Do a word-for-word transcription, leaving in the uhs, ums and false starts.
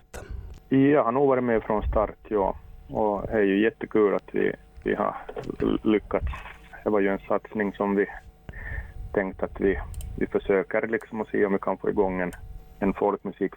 Ja, han har varit med från start, ja. Och det är ju jättekul att vi, vi har lyckats. Det var ju en satsning som vi tänkt att vi, vi försöker liksom att se om vi kan få igång en, en folkmusik